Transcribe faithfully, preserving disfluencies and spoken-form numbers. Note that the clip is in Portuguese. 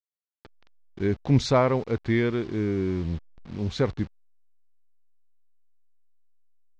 eh, começaram a ter eh, um certo tipo